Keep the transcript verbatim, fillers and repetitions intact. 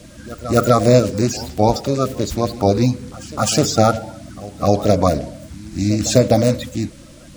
E através desses postos as pessoas podem acessar ao trabalho. E certamente que